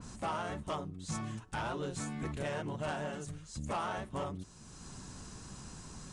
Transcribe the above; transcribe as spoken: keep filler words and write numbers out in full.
five humps. Alice the camel has five humps.